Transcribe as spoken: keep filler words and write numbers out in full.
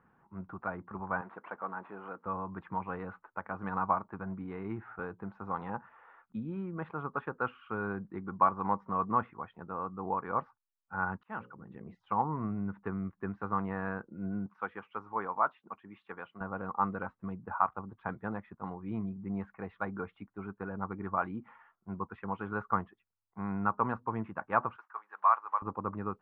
tutaj próbowałem cię przekonać, że to być może jest taka zmiana warty w N B A w tym sezonie. I myślę, że to się też jakby bardzo mocno odnosi właśnie do, do Warriors. Ciężko będzie mistrzom w tym, w tym sezonie coś jeszcze zwojować. Oczywiście, wiesz, never underestimate the heart of the champion, jak się to mówi. Nigdy nie skreślaj gości, którzy tyle nawygrywali, bo to się może źle skończyć. Natomiast powiem ci tak, ja to wszystko widzę bardzo, bardzo podobnie do